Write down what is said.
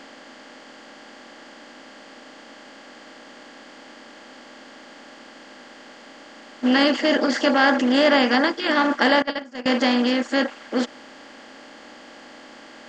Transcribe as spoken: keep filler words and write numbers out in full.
नहीं, फिर उसके बाद ये रहेगा ना कि हम अलग अलग जगह जाएंगे फिर उस